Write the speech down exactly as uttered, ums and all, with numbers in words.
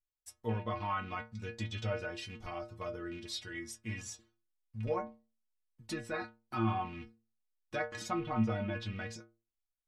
or behind like the digitization path of other industries is what does that um that sometimes I imagine makes it